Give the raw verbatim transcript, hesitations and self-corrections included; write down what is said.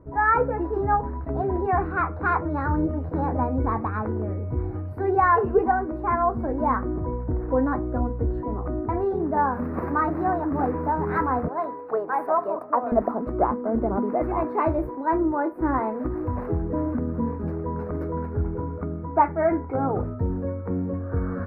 Guys, there's Kino in here, hat, cat meowing. If you can't, then he's got bad ears. So yeah, we're done with the channel. So yeah, we're not done with the channel. I mean, the my helium voice. Don't add my voice. Wait my a second. I'm gonna punch Bradford, then I'll be back. We're gonna try this one more time. Bradford, go.